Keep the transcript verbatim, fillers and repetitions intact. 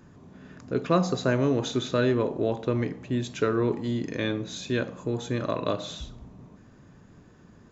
The class assignment was to study about Walter Makepeace Gerard Ee and Syed Hussein Alatas